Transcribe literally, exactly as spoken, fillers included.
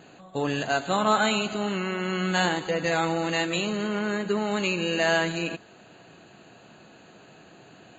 قل أفرأيتم ما تدعون من دون الله